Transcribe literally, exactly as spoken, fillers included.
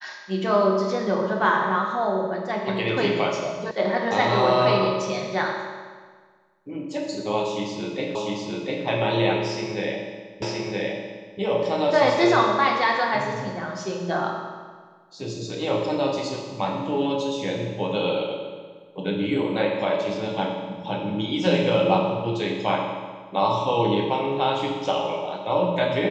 你就直接留着吧，然后我们再给啊，给你退一点你退款钱，就对，他就再给我退一点啊。钱这样子。嗯，这样子的话，其实哎还蛮良心的耶，因为我看到其对，这实种卖家就还是挺良心的。是是是，因为我看到其实蛮多之前我的我的女友那一块，其实很很迷这个拉布布这一块，然后也帮她去找了，然后感觉